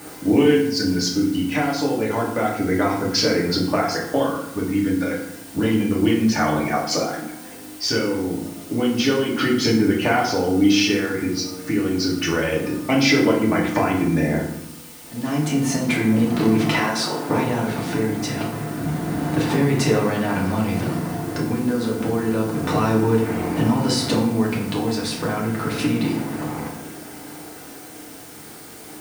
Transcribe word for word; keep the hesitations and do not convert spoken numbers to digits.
woods and the spooky castle, they hark back to the Gothic settings of classic horror, with even the rain and the winds howling outside. So when Joey creeps into the castle, we share his feelings of dread, unsure what he might find in there. A nineteenth century make-believe castle, right out of a fairy tale. The fairy tale ran out of money, though. The windows are boarded up with plywood, and all the stonework and doors have sprouted graffiti.